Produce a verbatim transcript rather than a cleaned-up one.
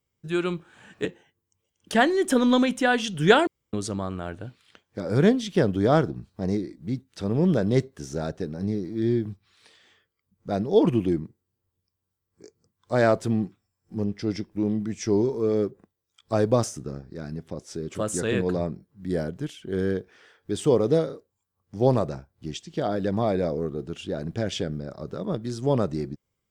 diyorum. E, kendini tanımlama ihtiyacı duyar mısın o zamanlarda? Ya öğrenciyken duyardım. Hani bir tanımım da netti zaten. Hani e, ben Orduluyum. Hayatımın, çocukluğum birçoğu e, Aybastı'da, yani Fatsa'ya çok Fatsa'ya yakın, yakın olan bir yerdir. E, ve sonra da Vona'da geçti ki ailem hala oradadır. Yani Perşembe adı ama biz Vona diye bir